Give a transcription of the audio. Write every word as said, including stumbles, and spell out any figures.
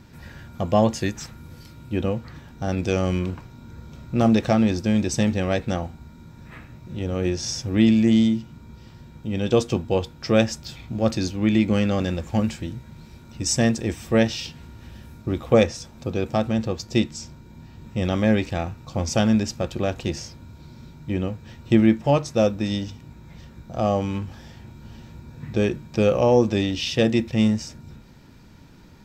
about it, you know. And um, Nnamdi Kanu is doing the same thing right now. You know, is really, you know, just to buttress what is really going on in the country. He sent a fresh request to the Department of State in America concerning this particular case. You know, he reports that the um the the all the shady things